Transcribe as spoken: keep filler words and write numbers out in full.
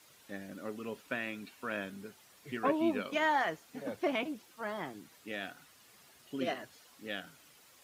and our little fanged friend, Hirohito. Oh, yes, yes. The fanged friend. Yeah. Please. Yes. Yeah.